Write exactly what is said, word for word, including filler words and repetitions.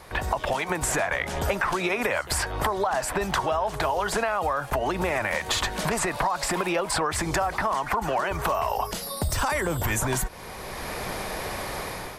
appointment setting, and creatives for less than twelve dollars an hour, fully managed. Visit proximity outsourcing dot com for more info. Tired of business